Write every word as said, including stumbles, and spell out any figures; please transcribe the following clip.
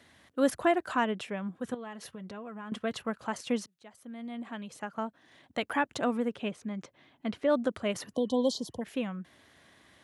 It was quite a cottage room, with a lattice window, around which were clusters of jessamine and honeysuckle that crept over the casement and filled the place with their delicious perfume.